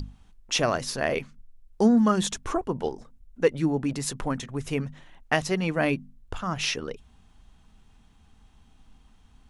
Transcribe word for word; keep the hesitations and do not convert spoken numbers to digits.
shall I say, almost probable that you will be disappointed with him, at any rate partially.